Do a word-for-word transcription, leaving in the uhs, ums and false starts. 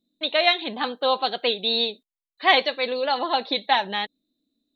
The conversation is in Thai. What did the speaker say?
นี่ก็ยังเห็นทำตัวปกติดี ใครจะไปรู้หรอกว่าเขาคิดแบบนั้น